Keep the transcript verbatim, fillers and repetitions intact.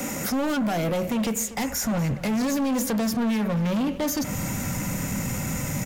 floored by it. I think it's excellent. And it doesn't mean it's the best movie ever made, necessarily.